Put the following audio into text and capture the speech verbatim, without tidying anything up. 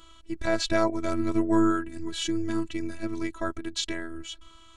He passed out without another word, and was soon mounting the heavily carpeted stairs.